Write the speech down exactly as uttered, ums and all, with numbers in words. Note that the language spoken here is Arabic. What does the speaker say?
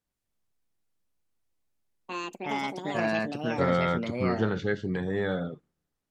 آه، تكنولوجيا أنا شايف إن هي أنا شايف إن هي أنا شايف إن هي كتكنولوجيا انا شايف ان هي